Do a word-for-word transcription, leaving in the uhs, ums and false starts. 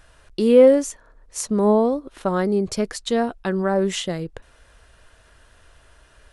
Ears small, fine in texture and rose shape.